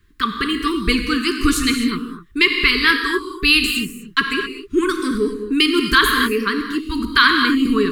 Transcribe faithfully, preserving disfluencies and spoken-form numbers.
Company ਤੋਂ ਬਿਲਕੁਲ ਵੀ ਖੁਸ਼ ਨਹੀਂ ਹਾਂ। ਮੈਂ ਪਹਿਲਾਂ ਤੋਂ ਪੇਡ ਸੀ ਅਤੇ ਹੁਣ ਉਹ ਮੈਨੂੰ ਦੱਸ ਰਹੇ ਹਨ ਕਿ ਭੁਗਤਾਨ ਨਹੀਂ ਹੋਇਆ।